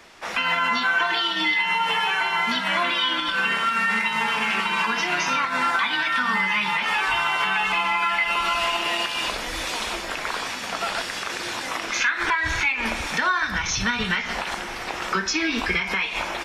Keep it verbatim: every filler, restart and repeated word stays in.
ご注意ください。